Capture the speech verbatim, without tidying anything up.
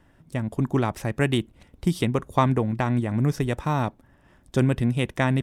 อย่างคุณกุหลาบสายประดิษฐ์ที่เขียนบทความโด่งดังอย่างมนุษยภาพจนมาถึงเหตุการณ์ใน